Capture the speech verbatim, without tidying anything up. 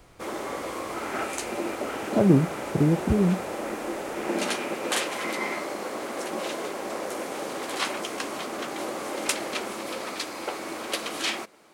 Алло, привет, привет.